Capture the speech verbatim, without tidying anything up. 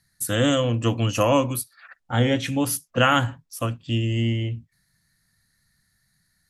de alguns jogos. Aí eu ia te mostrar, só que